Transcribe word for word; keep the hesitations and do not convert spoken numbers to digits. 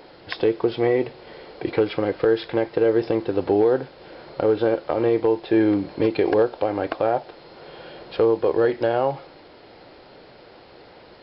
mistake was made, because when I first connected everything to the board, I was uh, unable to make it work by my clap. So, but right now,